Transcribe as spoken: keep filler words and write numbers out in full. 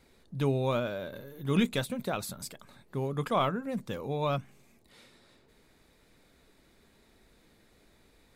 då, då lyckas du inte i Allsvenskan. Då, då klarar du det inte. Och